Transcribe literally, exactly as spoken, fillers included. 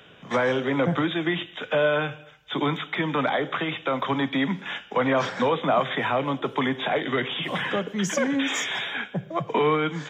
Weil wenn ein Bösewicht äh, zu uns kommt und einbricht, dann kann ich dem eine auf die Nasen aufhauen und der Polizei übergeben. Oh Gott, wie süß. Und